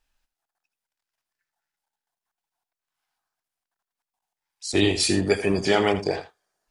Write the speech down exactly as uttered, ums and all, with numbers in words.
Sí, sí, definitivamente.